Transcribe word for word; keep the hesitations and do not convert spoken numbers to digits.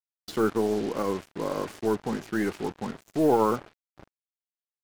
circle of uh, four point three to four point four,